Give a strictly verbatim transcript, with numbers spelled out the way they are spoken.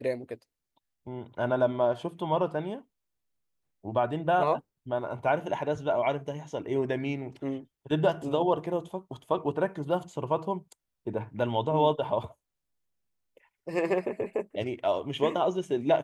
رام وكده. مم. انا لما شفته مره تانية وبعدين بقى، اه. ما أنا... انت عارف الاحداث بقى وعارف ده هيحصل ايه وده مين، امم. وتبدا امم. تدور كده وتفك... وتفك... وتركز بقى في تصرفاتهم. ايه ده ده الموضوع امم. واضح اهو. يعني أه مش واضح قصدي، بس لا